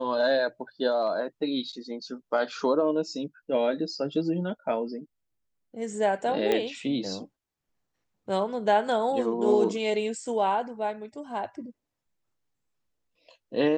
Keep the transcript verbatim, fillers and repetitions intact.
É, porque, ó, é triste, a gente vai chorando assim, porque olha, só Jesus na causa, hein? É Exatamente. difícil. Não, não, não dá não. O, o Eu, dinheirinho suado vai muito rápido.